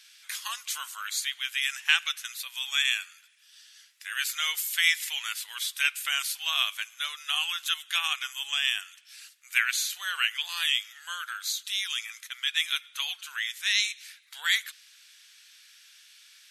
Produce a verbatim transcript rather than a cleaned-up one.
controversy with the inhabitants of the land. There is no faithfulness or steadfast love, and no knowledge of God in the land. There is swearing, lying, murder, stealing, and committing adultery. They break